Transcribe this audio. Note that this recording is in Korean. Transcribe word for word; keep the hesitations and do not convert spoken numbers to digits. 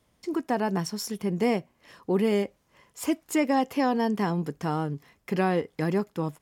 친구 따라 나섰을 텐데 올해 셋째가 태어난 다음부턴 그럴 여력도 없고